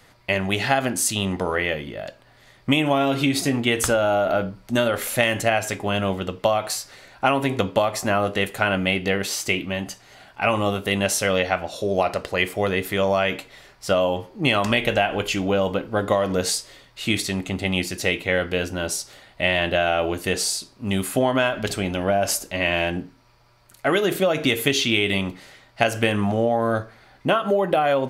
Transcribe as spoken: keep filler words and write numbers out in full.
and we haven't seen Berea yet. Meanwhile, Houston gets a, a, another fantastic win over the Bucks. I don't think the Bucks, now that they've kind of made their statement, I don't know that they necessarily have a whole lot to play for, they feel like. So, you know, make of that what you will, but regardless, Houston continues to take care of business. And uh, with this new format between the rest, and I really feel like the officiating has been more, not more dialed